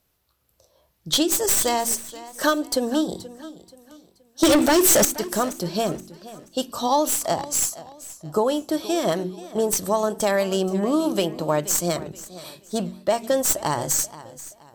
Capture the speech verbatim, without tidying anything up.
Jesus says, "Come to me." He invites us to come to Him. He calls us. Going to Him means voluntarily moving towards Him. He beckons us